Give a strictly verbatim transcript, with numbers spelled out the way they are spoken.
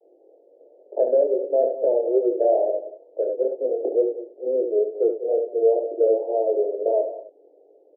I know this might sound really bad, but listening to this music just makes me want to go hide in the night.